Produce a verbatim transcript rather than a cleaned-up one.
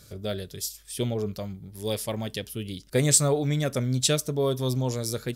и так далее. То есть все можем там в лайв-формате обсудить. Конечно, у меня там не часто бывает возможность заходить